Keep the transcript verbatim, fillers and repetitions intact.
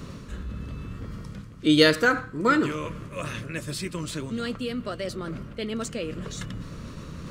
Y ya está. Bueno. Yo uh, necesito un segundo. No hay tiempo, Desmond. Tenemos que irnos.